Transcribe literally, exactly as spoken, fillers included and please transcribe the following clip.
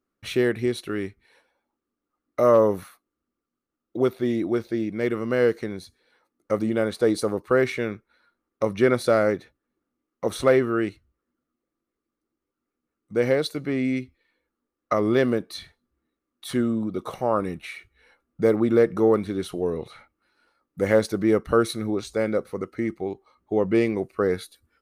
shared history of with the with the Native Americans of the United States, of oppression, of genocide, of slavery. There has to be a limit to the carnage that we let go into this world. There has to be a person who will stand up for the people who are being oppressed,